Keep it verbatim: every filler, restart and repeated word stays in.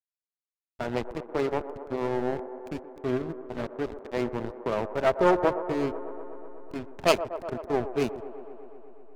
And there's this way what to do, keep two, and I've written A one as well, but I don't want to, to take Control V.